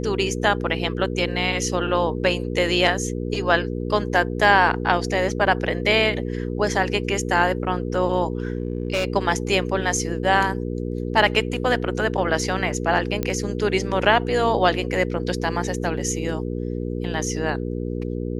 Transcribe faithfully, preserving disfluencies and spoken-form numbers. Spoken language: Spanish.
turista, por ejemplo, tiene solo veinte días, igual contacta a ustedes para aprender, o es alguien que está de pronto eh, con más tiempo en la ciudad? ¿Para qué tipo de pronto de población es? ¿Para alguien que es un turismo rápido o alguien que de pronto está más establecido en la ciudad?